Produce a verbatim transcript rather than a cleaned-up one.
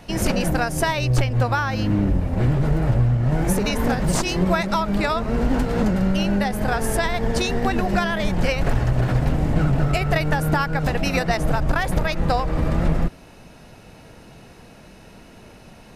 In sinistra sei, cento vai, sinistra cinque, occhio, in destra sei, cinque, lunga la rete e trenta stacca per bivio destra, tre stretto.